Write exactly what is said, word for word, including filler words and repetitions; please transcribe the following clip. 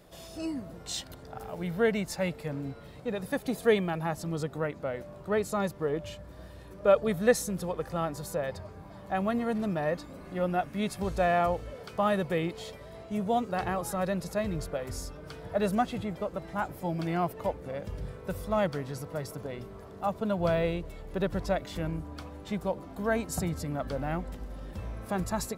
huge. Uh, we've really taken, you know, the fifty-three Manhattan was a great boat, great sized bridge, but we've listened to what the clients have said. And when you're in the Med, you're on that beautiful day out by the beach, you want that outside entertaining space. And as much as you've got the platform and the aft cockpit, the flybridge is the place to be. Up and away, bit of protection. You've got great seating up there now. Fantastic